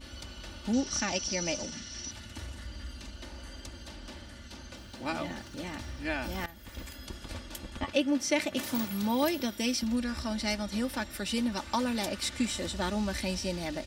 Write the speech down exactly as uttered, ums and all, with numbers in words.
Hoe ga ik hiermee om? Wauw. Ja, ja, ja. ja. Nou, ik moet zeggen, ik vond het mooi dat deze moeder gewoon zei, want heel vaak verzinnen we allerlei excuses waarom we geen zin hebben